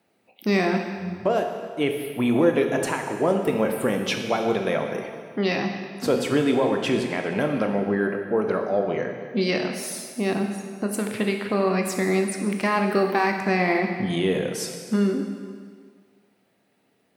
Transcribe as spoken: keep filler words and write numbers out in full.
Yeah. But if we were to attack one thing with fringe, why wouldn't they all be? Yeah. So it's really what we're choosing. Either none of them are weird or they're all weird. Yes. Yes. That's a pretty cool experience. We gotta go back there. Yes. Hmm.